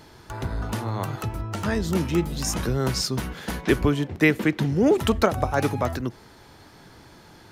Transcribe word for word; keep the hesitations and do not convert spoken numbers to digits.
Ah, mais um dia de descanso, depois de ter feito muito trabalho combatendo